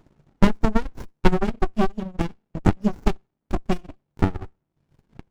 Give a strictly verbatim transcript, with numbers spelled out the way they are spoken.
Afterwards, I went to pay him back what he said to pay.